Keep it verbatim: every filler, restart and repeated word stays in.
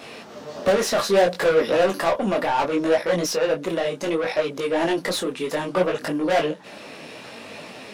bari shakhsiyaadka xilalka u magacaabay madaxweyne Saciid Cabdullaahi Dani waxay deegaanaan ka soo jeedaan gobolka Nugaal